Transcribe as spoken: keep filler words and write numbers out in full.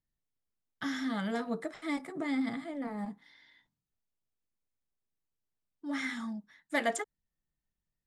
À, là hồi cấp hai cấp ba hả? Hay là... Wow, vậy là chắc